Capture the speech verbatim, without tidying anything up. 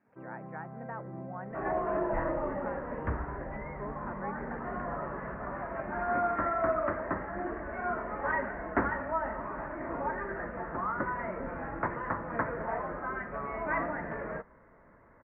Drive drives in about one or two faster countries, and full coverage of the world.